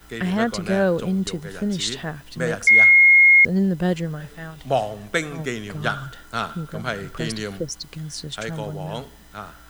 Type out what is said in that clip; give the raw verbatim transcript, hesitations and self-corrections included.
I had to go into the finished half to make it. And in the bedroom I found him. Oh God, he grabbed my pressed fist against his trembling mouth.